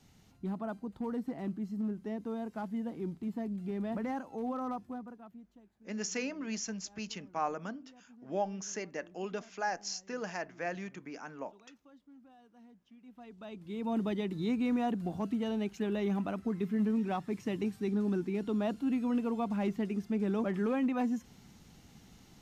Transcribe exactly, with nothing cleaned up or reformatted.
यहाँ पर आपको थोड़े से एनपीसीज मिलते हैं, तो यार काफी ज्यादा एम्प्टी सा गेम है, बट यार ओवरऑल आपको यहाँ पर काफी अच्छा। In the same recent speech in Parliament, Wong said that older flats still had value to be unlocked. G T five by Game on Budget, ये गेम यार बहुत ही ज्यादा नेक्स्ट लेवल है। यहाँ पर आपको डिफरेंट डिफरेंट ग्राफिक सेटिंग्स देखने को मिलती है, तो मैं तो रिकमेंड करूंगा आप हाई सेटिंग्स में खेलो, बट लो एंड डिवाइसेस